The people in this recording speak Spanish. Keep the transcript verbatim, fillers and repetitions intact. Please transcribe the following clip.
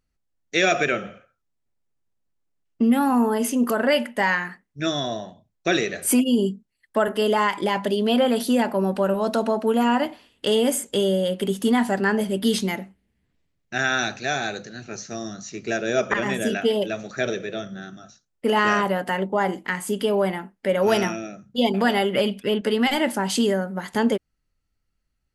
Eva Perón. No, es incorrecta. No. ¿Cuál era? Sí, porque la, la primera elegida como por voto popular es eh, Cristina Fernández de Kirchner. Ah, claro, tenés razón. Sí, claro, Eva Perón era Así la, la que, mujer de Perón, nada más. Claro. claro, tal cual. Así que bueno, pero bueno, Ah, bien, bueno, el, el el primer fallido, bastante